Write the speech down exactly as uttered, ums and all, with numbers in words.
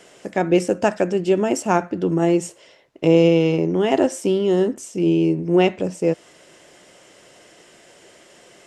A cabeça tá cada dia mais rápido, mas, eh, não era assim antes e não é pra ser